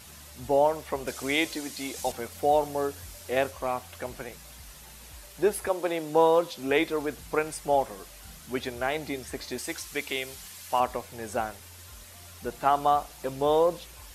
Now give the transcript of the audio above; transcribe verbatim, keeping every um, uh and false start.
born from the creativity of a former aircraft company. This company merged later with Prince Motor, which in nineteen sixty-six became part of Nissan. The Tama emerged